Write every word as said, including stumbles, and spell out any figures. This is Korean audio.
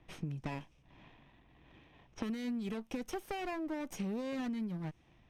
같습니다. 저는 이렇게 첫사랑과 재회하는 영화